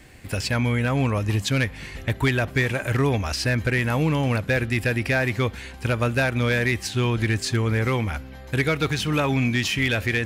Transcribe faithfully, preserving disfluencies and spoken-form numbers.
Siamo in A uno, la direzione è quella per Roma, sempre in A uno una perdita di carico tra Valdarno e Arezzo direzione Roma. Ricordo che sulla undici la Firenze